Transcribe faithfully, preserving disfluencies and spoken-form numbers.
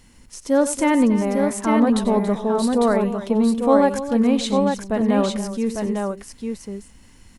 Still standing there, Alma told the whole story, giving full explanations but no excuses.